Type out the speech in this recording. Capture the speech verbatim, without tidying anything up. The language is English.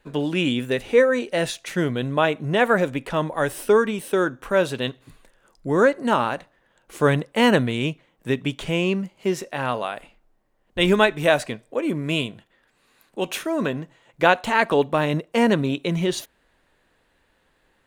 believe that Harry S. Truman might never have become our thirty-third president were it not for an enemy that became his ally. Now you might be asking, what do you mean? Well, Truman got tackled by an enemy in his